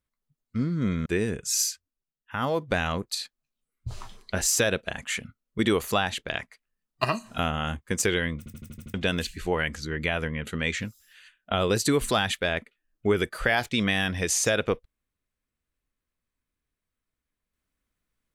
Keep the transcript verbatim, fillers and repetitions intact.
Hmm, this. How about a setup action? We do a flashback. Uh-huh. Uh, considering I've done this beforehand because we were gathering information. Uh, let's do a flashback where the crafty man has set up a